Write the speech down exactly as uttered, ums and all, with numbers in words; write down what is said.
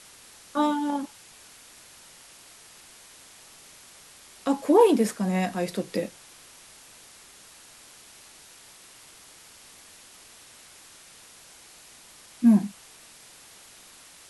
ああ、あ、怖いんですかね、ああいう人って。うん。